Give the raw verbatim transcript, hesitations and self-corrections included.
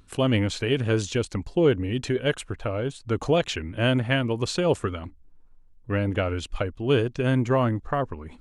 Fleming Estate has just employed me to expertise the collection and handle the sale for them. Rand got his pipe lit and drawing properly.